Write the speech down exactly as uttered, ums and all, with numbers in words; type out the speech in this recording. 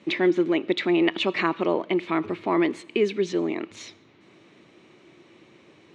in terms of the link between natural capital and farm performance is resilience.